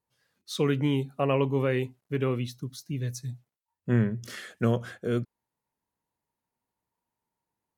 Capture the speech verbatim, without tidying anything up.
solidní analogový videovýstup z té věci. Hmm. No,